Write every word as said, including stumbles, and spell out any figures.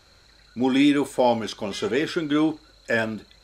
Muliro Farmers Conservation Group and